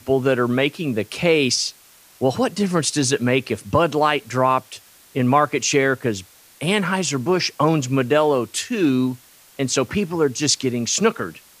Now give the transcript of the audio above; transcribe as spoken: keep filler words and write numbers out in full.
people that are making the case, well, what difference does it make if Bud Light dropped in market share because Anheuser-Busch owns Modelo too, and so people are just getting snookered.